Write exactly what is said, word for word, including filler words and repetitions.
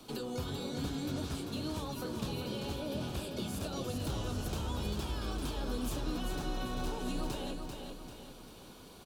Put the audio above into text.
The one you won't forget. It's going on, going down, hell and timber. You better.